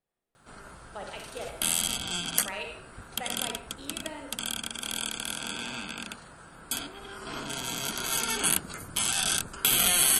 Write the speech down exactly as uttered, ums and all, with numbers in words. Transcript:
Like, I get it, right? That, like, even...